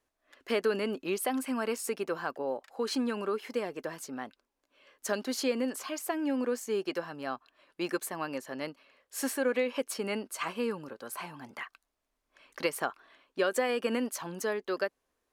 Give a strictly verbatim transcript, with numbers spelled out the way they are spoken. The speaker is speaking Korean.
배도는 일상생활에 쓰기도 하고 호신용으로 휴대하기도 하지만 전투 시에는 살상용으로 쓰이기도 하며 위급 상황에서는 스스로를 해치는 자해용으로도 사용한다. 그래서 여자에게는 정절도가